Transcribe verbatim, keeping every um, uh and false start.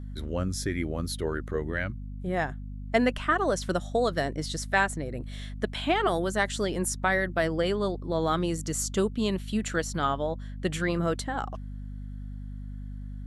One city, one story program. Yeah. And the catalyst for the whole event is just fascinating. The panel was actually inspired by Leila Lalami's dystopian futurist novel, The Dream Hotel.